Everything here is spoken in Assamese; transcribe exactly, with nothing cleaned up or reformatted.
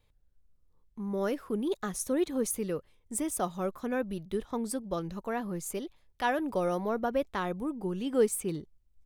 মই শুনি আচৰিত হৈছিলো যে চহৰখনৰ বিদ্যুৎ সংযোগ বন্ধ কৰা হৈছিল কাৰণ গৰমৰ বাবে তাঁৰবোৰ গলি গৈছিল।